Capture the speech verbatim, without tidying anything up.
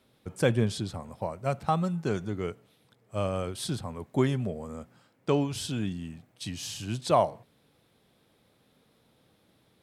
债券市场的话，那他们的这个呃市场的规模呢，都是以几十兆